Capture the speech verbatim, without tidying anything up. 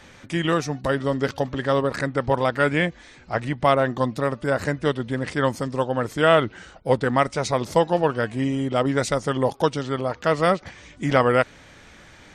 Tranquilo, es un país donde es complicado ver gente por la calle. Aquí para encontrarte a gente o te tienes que ir a un centro comercial o te marchas al zoco, porque aquí la vida se hace en los coches y en las casas, y la verdad